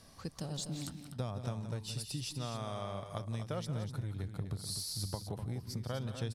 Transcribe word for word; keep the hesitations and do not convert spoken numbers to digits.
Двухэтажные. Да, там да, частично одноэтажные крылья, как бы с боков, и центральная часть